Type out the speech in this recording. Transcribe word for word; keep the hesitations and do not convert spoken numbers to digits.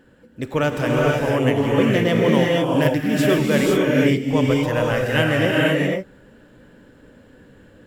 nĩ kũratanywo gũkorwo na riũa inene mũno na ndigiri cia ũrugarĩ nĩ ikwambatĩra na njĩra nene